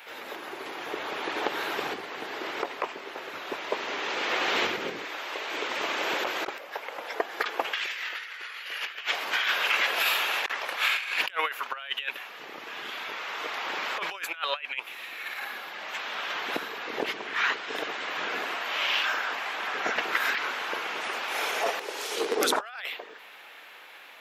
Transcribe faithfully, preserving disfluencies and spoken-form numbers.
Gotta wait for Bry again. My boy's not lightning. Where's Bry?